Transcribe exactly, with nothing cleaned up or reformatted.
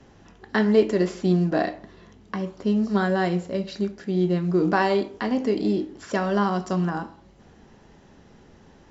I'm late to the scene but I think mala is actually pretty damn good but I I like to eat 小辣 or 中辣